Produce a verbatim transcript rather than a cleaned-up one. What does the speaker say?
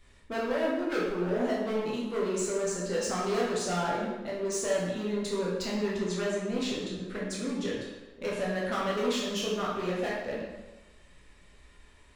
But Lord Liverpool had been equally solicitous on the other side, and was said even to have tendered his resignation to the Prince Regent, if an accommodation should not be effected.